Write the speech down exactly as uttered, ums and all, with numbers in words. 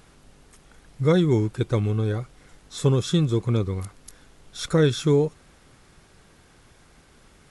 害を受けた者やその親族などが仕返しを